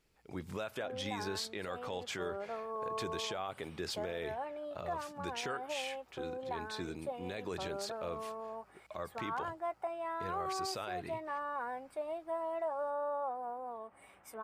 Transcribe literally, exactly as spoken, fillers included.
We've left out Jesus in our culture uh, to the shock and dismay of the church, to, and to the negligence of our people in our society.